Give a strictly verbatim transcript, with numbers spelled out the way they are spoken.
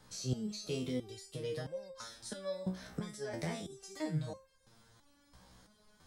しているんですけれども、そのまずはだいいちだんの